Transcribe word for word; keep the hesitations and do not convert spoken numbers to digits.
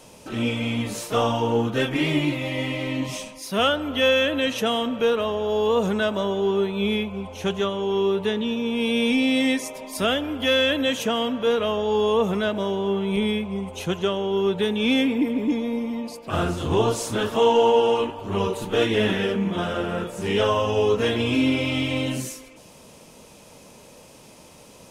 ایستاده بیش سنگ نشان به راه نمایی چو جاده نیست، سنگ نشان به راه نمایی چو جاده نیست. از حسن خلق رتبه همت زیاده نیست.